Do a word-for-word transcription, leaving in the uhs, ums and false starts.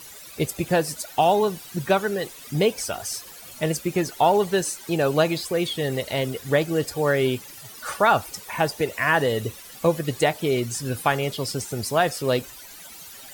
It's because it's all of the government makes us. And it's because all of this, you know, legislation and regulatory cruft has been added over the decades of the financial system's life. So like